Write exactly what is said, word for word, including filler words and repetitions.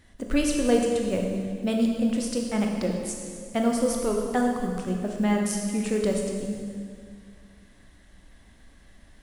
The priest related to him many interesting anecdotes, and also spoke eloquently of man's future destiny.